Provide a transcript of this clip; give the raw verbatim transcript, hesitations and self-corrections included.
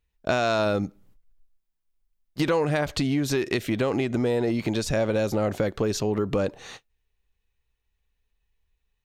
Um, you don't have to use it if you don't need the mana. You can just have it as an artifact placeholder, but